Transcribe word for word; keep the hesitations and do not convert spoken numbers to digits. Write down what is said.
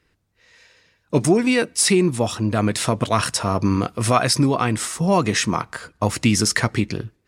Obwohl wir zehn Wochen damit verbracht haben, war es nur ein Vorgeschmack auf dieses Kapitel.